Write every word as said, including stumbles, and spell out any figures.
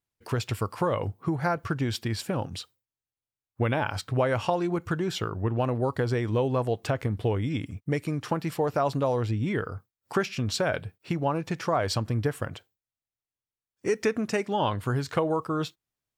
Christopher Crowe, who had produced these films. When asked why a Hollywood producer would want to work as a low-level tech employee making twenty-four thousand dollars a year, Christian said he wanted to try something different. It didn't take long for his coworkers